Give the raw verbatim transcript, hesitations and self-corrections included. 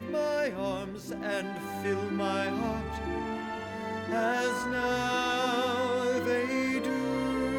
my arms and fill my heart as now they do.